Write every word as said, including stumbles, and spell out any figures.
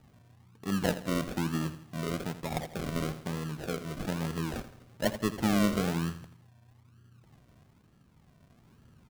inducted to the American Foster Hall of Fame and certain someone whose expertise and